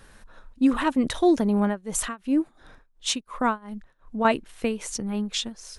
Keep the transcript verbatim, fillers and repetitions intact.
"You haven't told anyone of this, have you?" she cried, white-faced and anxious.